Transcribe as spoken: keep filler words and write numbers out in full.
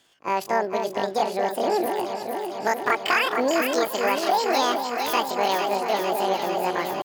что он будет придерживаться Минска. Вот пока Минские соглашения, кстати говоря, утвержденные Советом Безопасности,